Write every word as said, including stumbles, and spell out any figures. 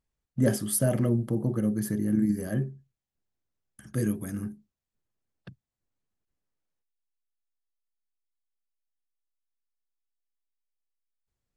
de asustarla un poco, creo que sería lo ideal. Pero bueno,